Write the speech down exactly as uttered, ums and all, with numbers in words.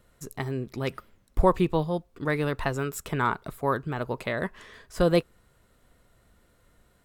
and like poor people, regular peasants cannot afford medical care. So they